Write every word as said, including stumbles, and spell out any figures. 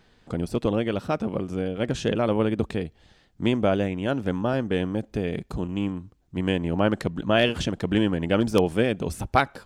אני עושה אותו על רגל אחת, אבל זה רגע שאלה לבוא להגיד, אוקיי, מי הם בעלי העניין ומה הם באמת קונים ממני, או מה, מקבל, מה הערך שמקבלים ממני, גם אם זה עובד או ספק,